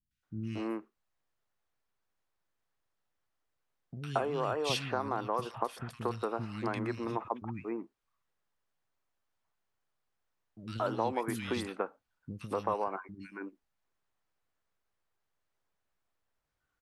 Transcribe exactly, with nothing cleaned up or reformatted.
مم. امم ايوه ايوه ايوه، الشمع اللي هو بيتحط في التورته ده، احنا هنجيب منه حبه حلوين. اللي هو ما بيطفيش ده، ده طبعا هنجيب منه.